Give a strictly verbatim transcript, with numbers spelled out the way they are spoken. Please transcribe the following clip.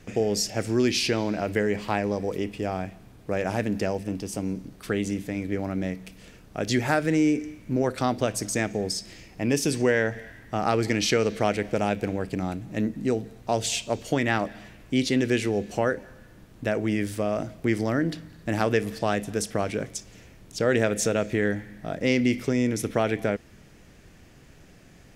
have really shown a very high-level A P I, right? I haven't delved into some crazy things we want to make. Uh, do you have any more complex examples? And this is where uh, I was going to show the project that I've been working on. And you'll, I'll, sh I'll point out each individual part that we've, uh, we've learned and how they've applied to this project. So I already have it set up here. Uh, A M D Clean is the project that